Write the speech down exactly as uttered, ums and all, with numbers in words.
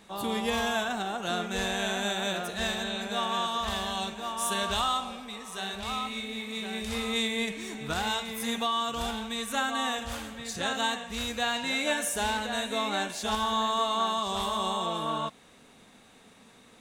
توی حرمت انگار صدام میزنی، وقتی بارون میزنه چقدر دیدنی صحنه گوهرشان.